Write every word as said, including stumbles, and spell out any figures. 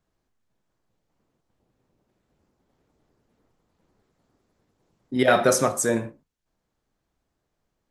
Ja, das macht Sinn.